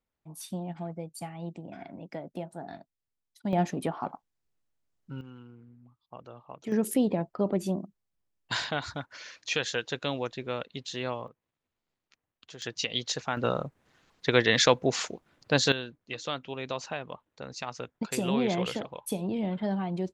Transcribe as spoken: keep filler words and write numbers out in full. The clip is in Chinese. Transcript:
青，然后再加一点那个淀粉、葱姜水就好了，嗯，好的好的。就是费一点胳膊劲了。确实，这跟我这个一直要就是简易吃饭的这个人设不符，但是也算多了一道菜吧。等下次可以简易露一手人设，的时候，简易人设的话，你就